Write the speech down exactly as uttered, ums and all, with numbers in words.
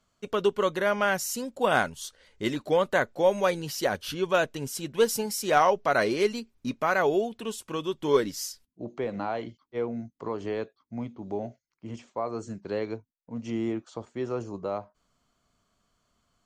Participa do programa há cinco anos. Ele conta como a iniciativa tem sido essencial para ele e para outros produtores. O Penai é um projeto muito bom, que a gente faz as entregas, um dinheiro que só fez ajudar.